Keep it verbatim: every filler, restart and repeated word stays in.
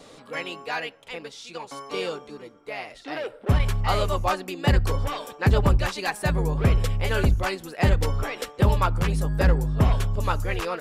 Granny got a cane, but she gon' still do the dash. Ay. All of her bars would be medical. Not just one gun, she got several. Ain't know these brownies was edible. Then with my granny so federal. Put my granny on